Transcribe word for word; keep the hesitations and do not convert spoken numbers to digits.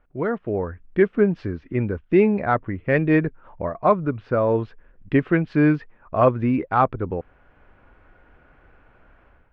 Wherefore, differences in the thing apprehended are of themselves differences of the appetible.